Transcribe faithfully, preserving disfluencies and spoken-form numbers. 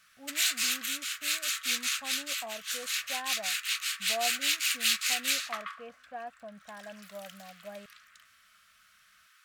उनी BBC symphony orchestra र Berlin symphony orchestra सञ्चालन गर्न गए।